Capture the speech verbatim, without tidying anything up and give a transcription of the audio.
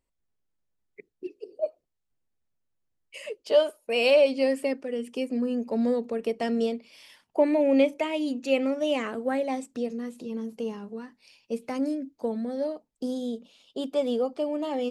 Yo sé, yo sé, pero es que es muy incómodo porque también como uno está ahí lleno de agua y las piernas llenas de agua, es tan incómodo y, y te digo que una vez